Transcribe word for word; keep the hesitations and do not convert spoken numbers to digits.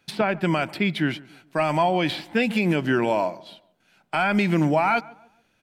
Cite to my teachers, for I'm always thinking of your laws. I'm even wise